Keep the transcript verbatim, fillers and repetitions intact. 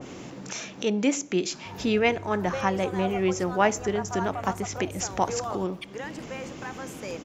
In this speech, he went on to highlight many reasons why students do not participate in sports school.